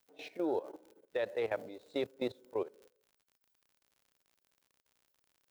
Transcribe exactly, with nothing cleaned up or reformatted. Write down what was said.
sure that they have received this fruit.